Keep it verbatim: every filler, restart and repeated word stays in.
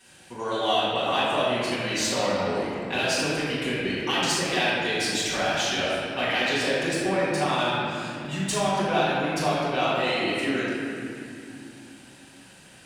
for a lot, but I thought he was gonna be a star in the league, and I still think he could be. I just think Adam Gase is trash, Jeff. Like, I just, at this point in time, you talked about it, we talked about, hey, if you're